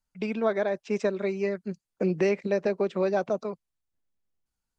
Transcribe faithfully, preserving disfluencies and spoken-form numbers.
Deal वगैरह अच्छी चल रही है, देख लेते कुछ हो जाता तो।